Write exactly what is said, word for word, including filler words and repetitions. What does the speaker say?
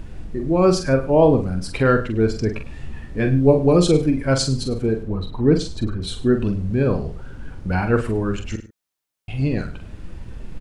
It was, at all events, characteristic, and what was of the essence of it was grist to his scribbling mill, matter for his hand.